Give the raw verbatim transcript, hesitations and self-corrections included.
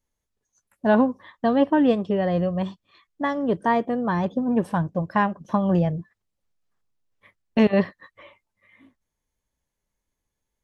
แล้วแล้วไม่เข้าเรียนคืออะไรรู้ไหมนั่งอยู่ใต้ต้นไม้ที่มันอยู่ฝั่งตรงข้ามกับห้องเรียนเออ